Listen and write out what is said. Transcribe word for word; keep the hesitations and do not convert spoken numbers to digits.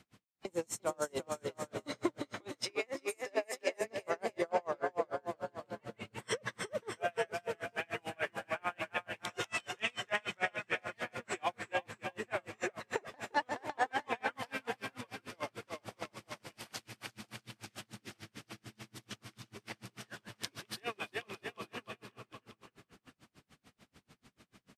It started.